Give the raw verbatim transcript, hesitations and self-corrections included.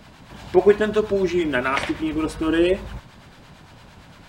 Pokud tento použiju na nástupní prostory,